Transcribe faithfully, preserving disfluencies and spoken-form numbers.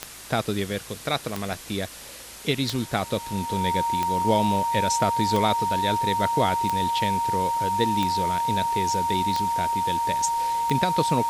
di aver contratto la malattia e risultato appunto negativo. L'uomo era stato isolato dagli altri evacuati nel centro eh, dell'isola in attesa dei risultati del test. Intanto sono